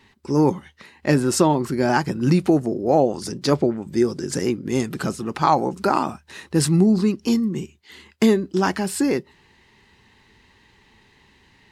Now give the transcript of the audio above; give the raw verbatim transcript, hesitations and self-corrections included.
Glory. As the songs go, I can leap over walls and jump over buildings. Amen. Because of the power of God that's moving in me. And like I said,